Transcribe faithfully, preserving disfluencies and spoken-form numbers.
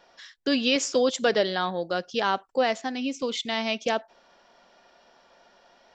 तो ये सोच बदलना होगा कि आपको ऐसा नहीं सोचना है कि आप